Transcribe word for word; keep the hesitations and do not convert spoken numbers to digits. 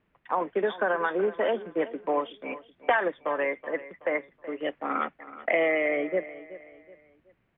Ο κύριος Καραμανλής έχει διατυπώσει και άλλες φορές τις θέσεις του για, τα, ε, για